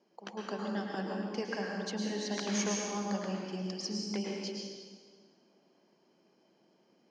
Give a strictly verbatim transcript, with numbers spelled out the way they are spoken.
Kuvugamina ahantu umutekano muke muri rusange ushobora kubangamira ingendo z'indege